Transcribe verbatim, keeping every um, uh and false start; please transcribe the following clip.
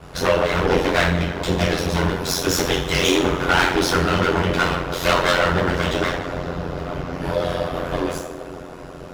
So like, I don't think I can have this sort of specific day or practice or number when it kind of felt right or remember thinking